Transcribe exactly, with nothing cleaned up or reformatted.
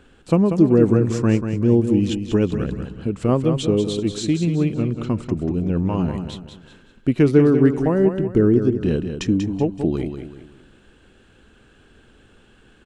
Some of the Reverend Frank Milvey's brethren had found themselves exceedingly uncomfortable in their minds, because they were required to bury the dead too hopefully.